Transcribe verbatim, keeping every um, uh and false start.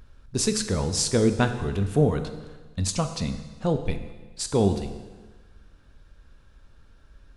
The six girls scurried backward and forward, instructing, helping, scolding.